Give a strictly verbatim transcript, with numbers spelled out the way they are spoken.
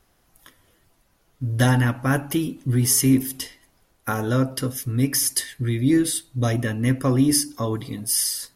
Dhanapati received a lot of mixed reviews by the Nepalese audience.